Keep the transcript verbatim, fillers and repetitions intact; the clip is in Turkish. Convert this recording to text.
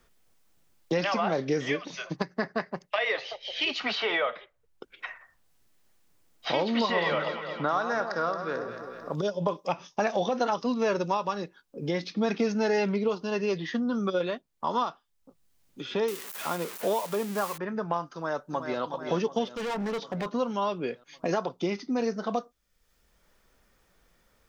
Ne Geçtik var merkezi. biliyor musun? Hayır, hiçbir şey yok. Hiçbir Allah şey yok. Allah. Ne alaka abi? Abi bak hani o kadar akıl verdim abi hani gençlik merkezi nereye, Migros nereye diye düşündüm böyle ama şey hani o benim de benim de mantığıma yatmadı yani. Koca koskocaman Migros kapatılır mı abi? Hani bak gençlik merkezini kapat